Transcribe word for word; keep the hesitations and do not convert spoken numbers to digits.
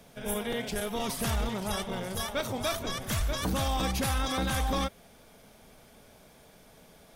اونی که واسم همه بخون بخون خاکم نکن